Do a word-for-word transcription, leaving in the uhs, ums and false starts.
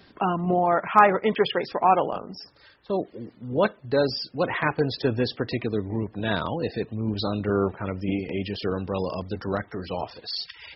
uh, more higher interest rates for auto loans. So what does what happens to this particular group now if it moves under kind of the aegis or umbrella of the director's office?